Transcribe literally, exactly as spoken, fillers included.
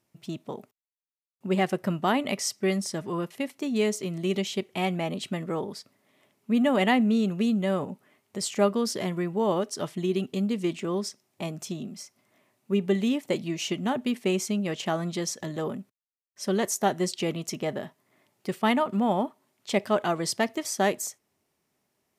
people. We have a combined experience of over fifty years in leadership and management roles. We know, and I mean we know, the struggles and rewards of leading individuals and teams. We believe that you should not be facing your challenges alone. So let's start this journey together. To find out more, check out our respective sites